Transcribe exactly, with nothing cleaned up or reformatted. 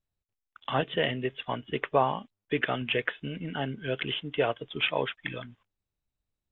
Als er Ende zwanzig war, begann Jackson in einem örtlichen Theater zu schauspielern.